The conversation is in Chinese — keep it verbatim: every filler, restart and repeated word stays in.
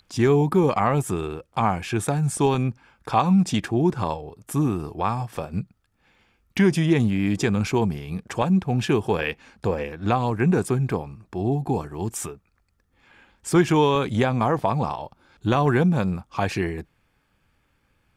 九个儿子二十三孙，扛起锄头自挖坟。这句谚语就能说明传统社会对老人的尊重不过如此。虽说养儿防老，老人们还是